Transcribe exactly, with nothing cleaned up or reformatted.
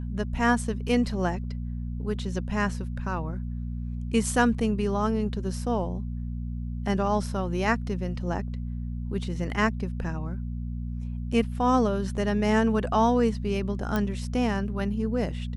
The passive intellect, which is a passive power, is something belonging to the soul, and also the active intellect, which is an active power. It follows that a man would always be able to understand when he wished.